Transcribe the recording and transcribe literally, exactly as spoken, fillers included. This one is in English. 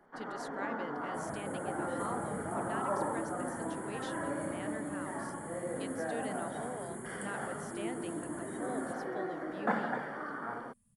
To describe it as standing in a hollow would not express the situation of the manor house. It stood in a hole, notwithstanding that the hole was full of beauty.